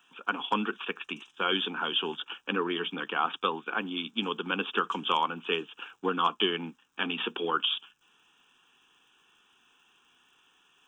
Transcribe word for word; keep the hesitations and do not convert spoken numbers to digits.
and one hundred sixty thousand households in arrears in their gas bills, and you you know the minister comes on and says we're not doing any supports.